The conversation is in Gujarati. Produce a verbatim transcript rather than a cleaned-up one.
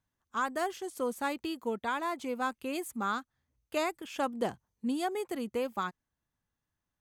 આદર્શ સોસાયટી ગોટાળા જેવા કેસમાં કેગ શબ્દ નિયમિત રીતે વાંચ